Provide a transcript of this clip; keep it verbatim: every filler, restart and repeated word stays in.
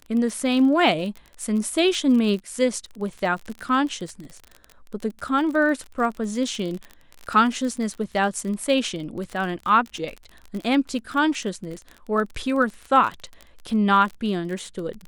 In the same way, sensation may exist without the consciousness, but the converse proposition, consciousness without sensation, without an object, an empty consciousness, or a pure thought, cannot be understood.